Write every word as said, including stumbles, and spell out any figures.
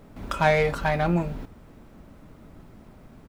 ใครใครนะมึง